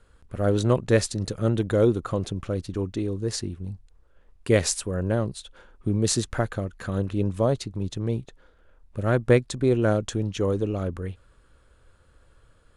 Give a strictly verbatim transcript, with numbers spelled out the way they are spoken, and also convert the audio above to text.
But I was not destined to undergo the contemplated ordeal this evening. Guests were announced, whom Missus Packard kindly invited me to meet, but I begged to be allowed to enjoy the library.